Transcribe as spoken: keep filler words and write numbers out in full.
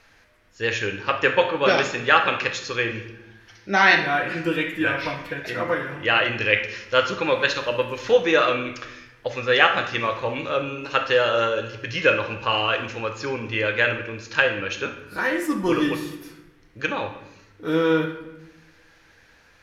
Sehr schön. Habt ihr Bock, über ja. ein bisschen Japan-Catch zu reden? Nein. Ja, indirekt Japan-Catch, aber ja. Ja, indirekt. Dazu kommen wir gleich noch. Aber bevor wir ähm, auf unser Japan-Thema kommen, ähm, hat der äh, liebe Dieter noch ein paar Informationen, die er gerne mit uns teilen möchte. Reisebericht. Oder, und, genau. Äh,